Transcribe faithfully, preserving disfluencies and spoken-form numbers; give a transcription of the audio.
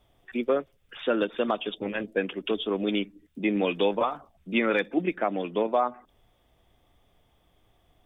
să lăsăm acest moment pentru toți românii din Moldova, din Republica Moldova,